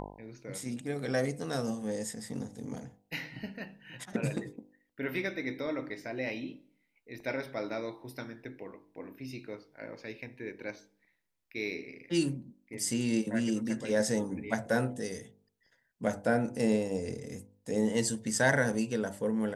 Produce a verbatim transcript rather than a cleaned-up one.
Me gusta Sí, bastante. creo que la he visto unas dos veces, si no estoy mal. Órale. Pero fíjate que todo lo que sale ahí está respaldado justamente por, por físicos. Ah, o sea, hay gente detrás que, Sí, que sí, para que vi, no vi sea que cualquier hacen tontería. bastante, bastante, eh, este, en, en sus pizarras vi que la fórmula